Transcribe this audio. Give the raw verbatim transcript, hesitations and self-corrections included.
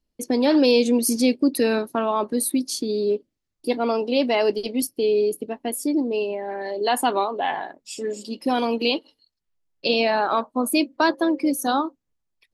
espagnol, mais je me suis dit, écoute, euh, falloir un peu switch et lire en anglais. Bah, au début, c'était, c'était pas facile, mais euh, là, ça va. Bah, je, je lis que en anglais. Et euh, en français, pas tant que ça.